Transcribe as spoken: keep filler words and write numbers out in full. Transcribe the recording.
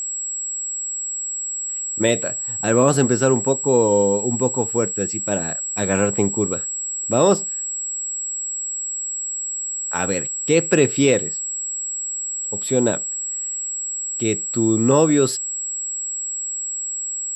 Meta. A ver, vamos a empezar un poco, un poco fuerte, así para agarrarte en curva. Vamos. A ver, ¿qué prefieres? Opción A, que tu novio